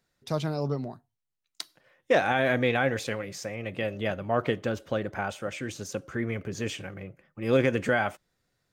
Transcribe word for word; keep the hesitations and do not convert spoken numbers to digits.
touch on it a little bit more. Yeah, I, I mean, I understand what he's saying. Again, yeah, the market does play to pass rushers. It's a premium position. I mean, when you look at the draft,